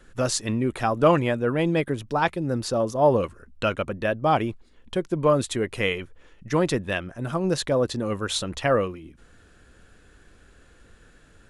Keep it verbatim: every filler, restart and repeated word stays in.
Thus, in New Caledonia, the Rainmakers blackened themselves all over, dug up a dead body, took the bones to a cave, jointed them, and hung the skeleton over some taro leaves.